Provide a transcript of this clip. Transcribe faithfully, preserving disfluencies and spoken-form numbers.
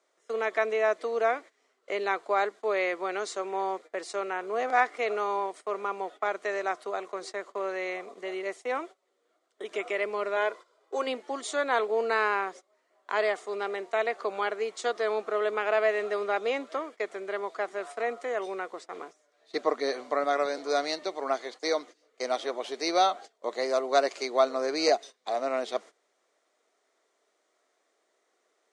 una candidatura en la cual, pues bueno, somos personas nuevas que no formamos parte del actual Consejo de, de Dirección y que queremos dar un impulso en algunas áreas fundamentales. Como has dicho, tenemos un problema grave de endeudamiento que tendremos que hacer frente y alguna cosa más. Sí, porque es un problema grave de endeudamiento por una gestión que no ha sido positiva o que ha ido a lugares que igual no debía, a lo menos en esa